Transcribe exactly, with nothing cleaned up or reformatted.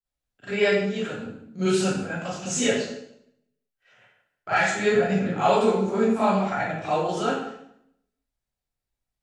reagieren müssen, wenn etwas passiert. Beispiel, wenn ich mit dem Auto irgendwo hinfahre und mache eine Pause,